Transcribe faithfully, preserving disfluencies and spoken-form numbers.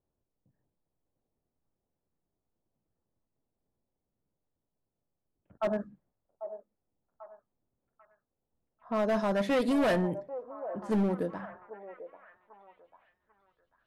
好的，好的，好的，是英文字幕对吧？